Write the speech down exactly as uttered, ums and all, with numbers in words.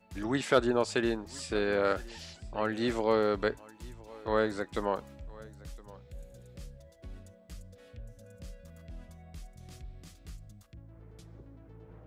Louis-Ferdinand Céline, c'est euh, un livre... Euh, bah, ouais, exactement. Ouais, exactement.